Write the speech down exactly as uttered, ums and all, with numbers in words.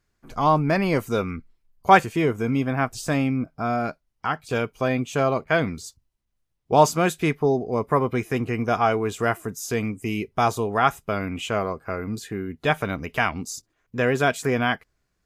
are many of them. Quite a few of them even have the same uh, actor playing Sherlock Holmes. Whilst most people were probably thinking that I was referencing the Basil Rathbone Sherlock Holmes, who definitely counts, there is actually an actor